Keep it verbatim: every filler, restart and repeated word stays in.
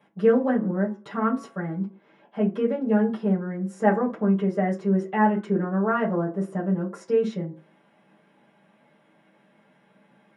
Gil Wentworth, Tom's friend, had given young Cameron several pointers as to his attitude on arrival at the Seven Oaks station.